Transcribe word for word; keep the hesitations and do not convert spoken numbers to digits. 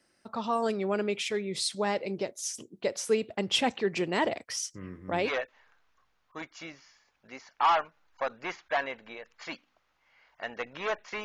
alcohol and you want to make sure you sweat and get get sleep and check your genetics, mm-hmm. right? Gear, which is this arm for this planet gear three. And the gear three